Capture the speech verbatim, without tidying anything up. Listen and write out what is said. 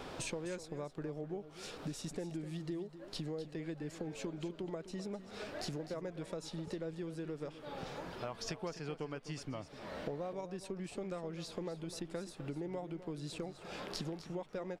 Surveillance, on va appeler robots, des systèmes de vidéo qui vont intégrer des fonctions d'automatisme qui vont permettre de faciliter la vie aux éleveurs. Alors c'est quoi ces automatismes? On va avoir des solutions d'enregistrement de séquences, de mémoire de position qui vont pouvoir permettre